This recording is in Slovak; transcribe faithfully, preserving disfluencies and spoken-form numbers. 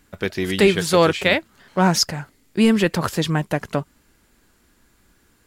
v tej vzorke. Láska, viem, že to chceš mať takto.